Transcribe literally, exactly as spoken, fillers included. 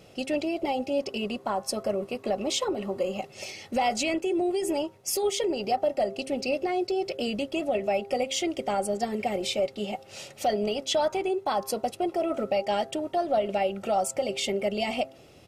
कि अट्ठाईस सौ अट्ठानवे एडी पाँच सौ करोड़ के क्लब में शामिल हो गई है। वैजयंती मूवीज ने सोशल मीडिया पर कल की अट्ठाईस सौ अट्ठानवे एडी के वर्ल्ड वाइड कलेक्शन की ताजा जानकारी शेयर की है। फिल्म ने चौथे दिन पाँच सौ पचपन करोड़ रुपए का total world wide gross collection कर लिया है।